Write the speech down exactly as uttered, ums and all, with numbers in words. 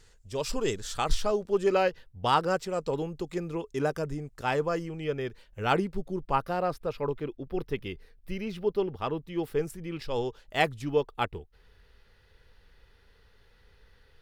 যশোরের শার্শা উপজেলায় বাগআঁচড়া তদন্ত কেন্দ্র এলাকাধীন কায়বা ইউনিয়নের রাড়ীপুকুর পাকা রাস্তা সড়কের উপর থেকে তিরিশ বোতল ভারতীয় ফেন্সিডিলসহ এক যুবক আটক